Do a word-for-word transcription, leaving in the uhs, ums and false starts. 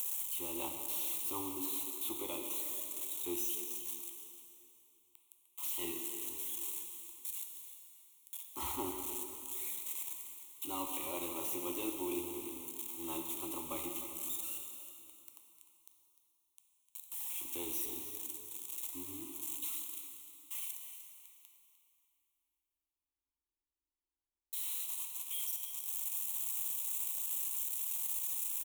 Chala, somos superados. Recién. No, peor, es así, vayas bullying. Un alto contra un bajito. Entonces, sí. Uh-huh.